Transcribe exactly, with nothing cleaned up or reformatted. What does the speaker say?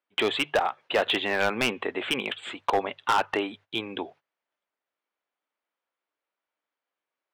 religiosità piace generalmente definirsi come atei indù.